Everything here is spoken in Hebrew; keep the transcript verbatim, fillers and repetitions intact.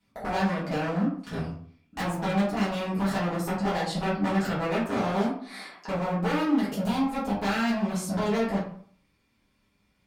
כולם הכרנו, אז באמת מעניין ככה לנסות ולהשוות בין החברות האלה, אבל בואו נקדים וטיפה נסביר